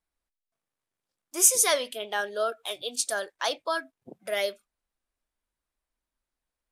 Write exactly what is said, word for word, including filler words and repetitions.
This is how we can download and install iPod Drive